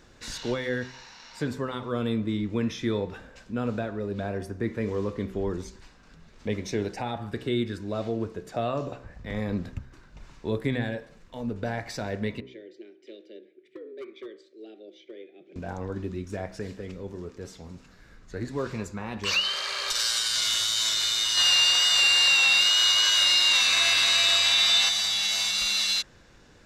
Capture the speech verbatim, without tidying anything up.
square. Since we're not running the windshield, none of that really matters. The big thing we're looking for is making sure the top of the cage is level with the tub and looking at it on the back side, making sure it's not tilted, making sure it's level, straight up and down. We're gonna do the exact same thing over with this one. So he's working his magic.